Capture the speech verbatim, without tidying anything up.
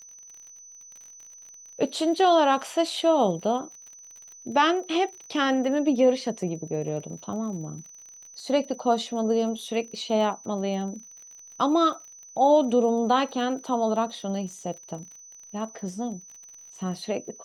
Üçüncü olaraksa şu oldu. Ben hep kendimi bir yarış atı gibi görüyordum, tamam mı? Sürekli koşmalıyım, sürekli şey yapmalıyım. Ama o durumdayken tam olarak şunu hissettim. Ya kızım, sen sürekli